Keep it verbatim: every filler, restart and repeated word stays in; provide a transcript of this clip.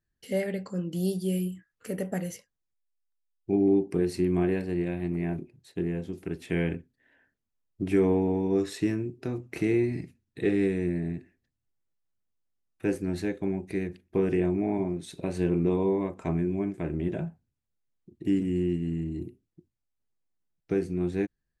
Chévere, con D J. ¿Qué te parece? Uh, pues sí, María, sería genial, sería súper chévere. Yo siento que, eh, pues no sé, como que podríamos hacerlo acá mismo en Palmira y pues no sé.